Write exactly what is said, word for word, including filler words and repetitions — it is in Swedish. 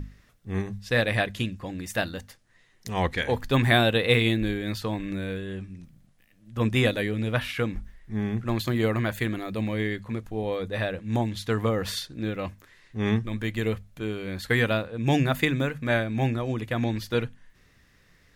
mm. så är det här King Kong istället. Okay. Och de här är ju nu en sån, de delar ju universum. Mm. De som gör de här filmerna, de har ju kommit på det här Monsterverse nu då. Mm. De bygger upp, ska göra många filmer med många olika monster.